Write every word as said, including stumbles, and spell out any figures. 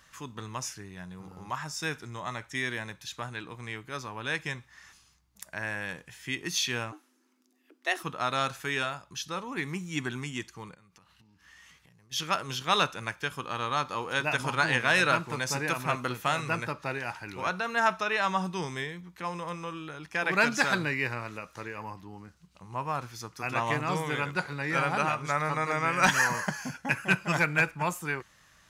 فوت بالمصري يعني. وما حسيت انه انا كتير يعني بتشبهني الاغنية وكذا، ولكن آه في اشياء بتاخد قرار فيها مش ضروري مية بالمية تكون انت يعني. مش غ... مش غلط انك تاخد قرارات اوقات تاخد رأي غيرك وناس تفهم بالفن. قدمتها بطريقة حلوة وقدمناها بطريقة مهضومة، كونه انه الكاركتر ورندح لنا اياها هلا بطريقة مهضومة. ما بعرف اذا بتطلع مهضومة. انا كان قصدي رندح لنا اياها هلا. لا لا لا لا غنيت مصري